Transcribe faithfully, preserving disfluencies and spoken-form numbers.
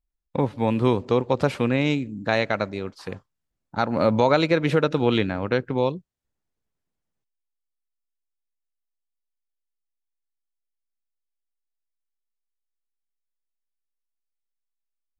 ওহ বন্ধু, তোর কথা শুনেই গায়ে কাটা দিয়ে উঠছে। আর আহ, বগালিকার বিষয়টা তো বললি না, ওটা একটু বল।